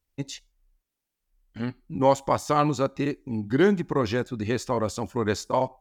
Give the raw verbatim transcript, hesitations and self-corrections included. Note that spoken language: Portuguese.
nós passarmos a ter um grande projeto de restauração florestal